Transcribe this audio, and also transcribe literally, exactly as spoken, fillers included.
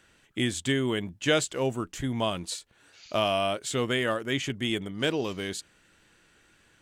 is due in just over two months. Uh, so they are they should be in the middle of this.